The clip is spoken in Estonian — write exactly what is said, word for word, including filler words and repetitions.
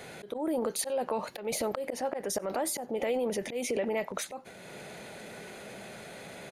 uuringud selle kohta, mis on kõige sagedasemad asjad, mida inimesed reisile minekuks pak-.